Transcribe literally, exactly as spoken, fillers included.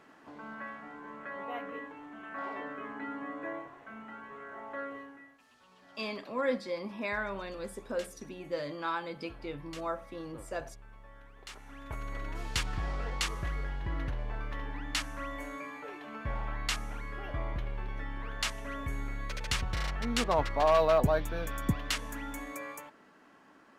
In origin, heroin was supposed to be the non-addictive morphine substance. You gonna fall out like that?